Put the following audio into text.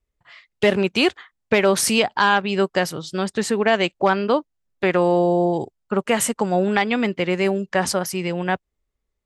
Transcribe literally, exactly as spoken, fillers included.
permitir, pero sí ha habido casos. No estoy segura de cuándo, pero creo que hace como un año me enteré de un caso así de una